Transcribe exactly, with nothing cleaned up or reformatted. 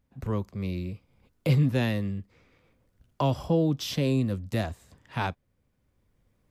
broke me, and then a whole chain of death happened.